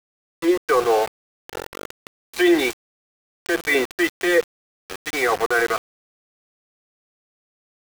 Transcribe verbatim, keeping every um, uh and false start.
委員長の陳任、決議について質疑が行われます。